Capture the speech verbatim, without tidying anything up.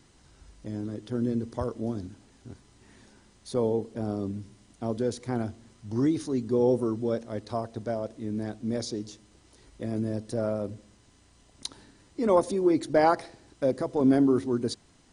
And it turned into part one. So um, I'll just kind of briefly go over what I talked about in that message. And that, uh, you know, a few weeks back, a couple of members were discussing